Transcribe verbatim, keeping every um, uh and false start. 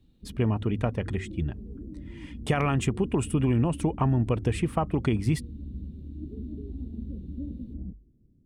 spre maturitatea creștină. Chiar la începutul studiului nostru am împărtășit faptul că există